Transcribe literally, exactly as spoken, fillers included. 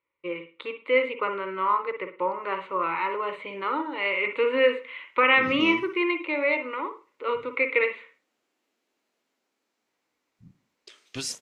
eh, quites y cuando no, que te pongas o algo así, ¿no? Eh, entonces, para mí Ujú. eso tiene que ver, ¿no? ¿O tú qué crees? Pues